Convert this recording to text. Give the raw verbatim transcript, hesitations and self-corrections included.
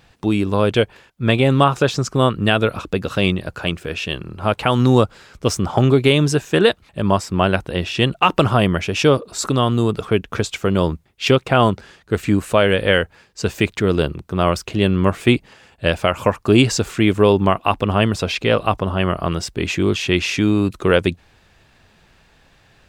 buí leidir me gén math leis an scanán neadidir ach be go chéine a caint fé sin. Tá ceann nua dos an Hunger Games a fille i mas maileat é sin. Oppenheimer sé seo scanán nua a chuid Christopher Nolan. Seo ceann gur fiú fire air sa Victor Lynn gan áras Cillian Murphy Uh, far chorcaí sa phríomhról mar Oppenheimer sa scéal Oppenheimer an na spéisiúil sé siúd go raibh